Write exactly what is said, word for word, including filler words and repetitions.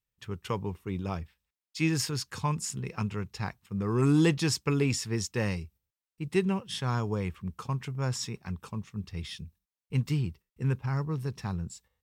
to a trouble-free life. Jesus was constantly under attack from the religious police of his day. He did not shy away from controversy and confrontation. Indeed, in the parable of the talents,